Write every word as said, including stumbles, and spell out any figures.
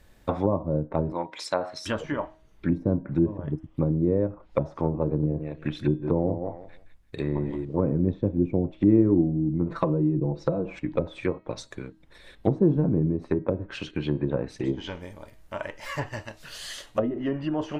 Avoir, euh, par exemple, ça, ce Bien serait sûr. plus simple de Ouais, faire ouais. de cette manière parce qu'on va gagner plus de temps. Et ouais, mais chef de chantier ou même travailler dans ça, je suis pas sûr parce que on sait jamais, mais c'est pas quelque chose que j'ai déjà essayé. Jamais, ouais. Ouais. Bah, il y, a il y a une dimension